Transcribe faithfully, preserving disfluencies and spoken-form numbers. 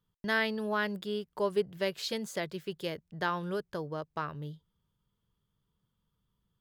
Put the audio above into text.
Nine ꯋꯥꯟꯒꯤ Covid vaccine certificate download ꯇꯧꯕ ꯄꯥꯝꯃꯤ꯫